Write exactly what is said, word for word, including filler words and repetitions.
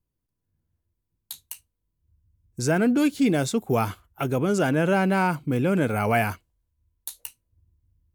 Zanen doki na sukuwa a gaban zanen rana mai launin rawaya.